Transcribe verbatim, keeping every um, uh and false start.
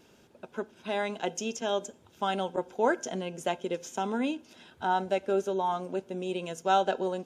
preparing a detailed final report and an executive summary um, that goes along with the meeting as well, that will